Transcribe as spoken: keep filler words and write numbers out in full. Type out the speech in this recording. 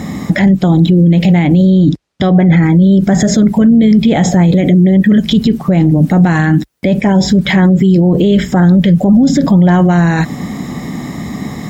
ขั้นตอนอยู่ในขณะนี้ต่อปัญหานี้ประชาชนคนหนึ่งที่อาศัยและดำเนินธุรกิจอยู่แขวงหลวงพระบางได้กล่าวสู่ทาง วี โอ เอ ฟังถึงความรู้สึกของลาวา